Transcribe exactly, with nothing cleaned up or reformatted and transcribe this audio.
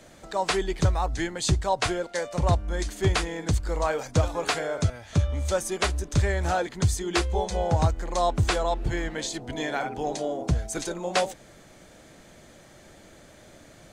كافي لي كلام عربي ماشي كابي، لقيت الراب ما يكفيني نفكر راي واحد اخر خير، نفاسي غير تدخين هالك نفسي ولي بومو، هاك الراب في رابي ماشي بنين على البومو، صرت المومو